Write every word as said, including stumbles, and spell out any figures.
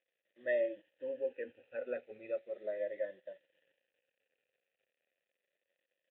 May tuvo que empujar la comida por la garganta.